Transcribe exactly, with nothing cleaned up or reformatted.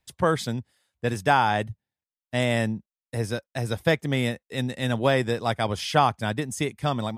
person that has died and has uh, has affected me in in a way that like I was shocked and I didn't see it coming. Like